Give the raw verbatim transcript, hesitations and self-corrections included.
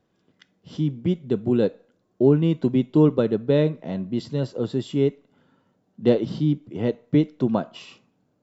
he bit the bullet only to be told by the bank and business associate that he had paid too much